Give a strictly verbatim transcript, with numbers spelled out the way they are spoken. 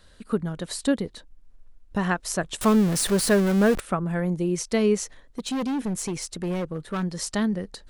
He could not have stood it. Perhaps such fondness was so remote from her in these days that she had even ceased to be able to understand it.